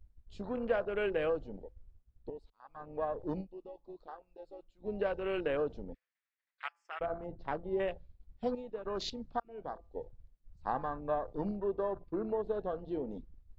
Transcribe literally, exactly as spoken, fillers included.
죽은 자들을 내어주고 또 사망과 음부도 그 가운데서 죽은 자들을 내어주며 각 사람이 자기의 행위대로 심판을 받고 사망과 음부도 불못에 던지우니